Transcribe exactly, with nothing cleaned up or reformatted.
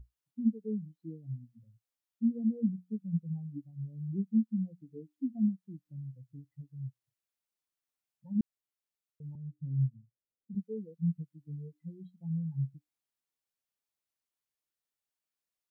천국을 유지해야 하는데 일원의 육수 정도만 일하면 요즘 생활비도 충당할 수 있다는 것을 발견했다. 나는 개인화 그리고 여성 대부분의 자유시간을 만끽